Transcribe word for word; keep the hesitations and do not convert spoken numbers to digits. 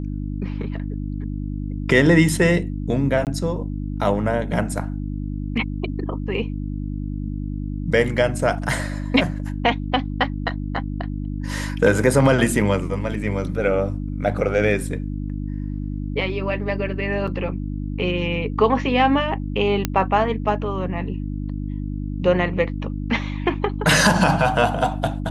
¿Qué le dice un ganso a una gansa? No sé. Ven, gansa. Es que son malísimos, son malísimos, pero me acordé de ese. Ya igual me acordé de otro. Eh, ¿cómo se llama el papá del pato Donald? Don Alberto.